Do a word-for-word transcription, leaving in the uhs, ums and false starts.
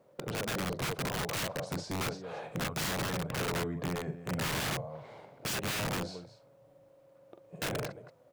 just making us go through the whole conference to see us, you know, dominate and play the way we did, you know, uh, it was, yeah,